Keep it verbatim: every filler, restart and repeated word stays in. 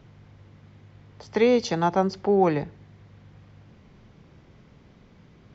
встреча на танцполе